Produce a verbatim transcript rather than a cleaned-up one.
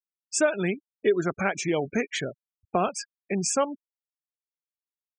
Certainly, it was a patchy old picture, but in some